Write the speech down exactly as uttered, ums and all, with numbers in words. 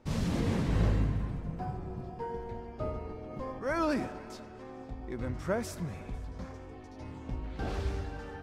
Brilliant! You've impressed me.